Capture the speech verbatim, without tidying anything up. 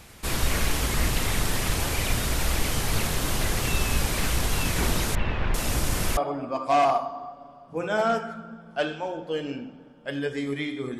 البقاء. هناك الموطن الذي يريده